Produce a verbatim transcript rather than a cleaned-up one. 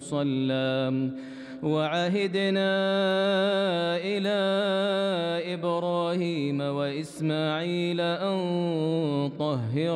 صلى وعهدنا إلى إبراهيم وإسماعيل أن طهر